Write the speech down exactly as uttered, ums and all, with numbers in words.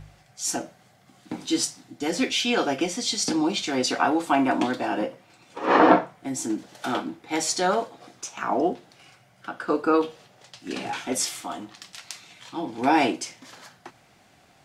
So just Desert Shield. I guess it's just a moisturizer. I will find out more about it. And some um, pesto towel. Hot cocoa. Yeah, it's fun. All right.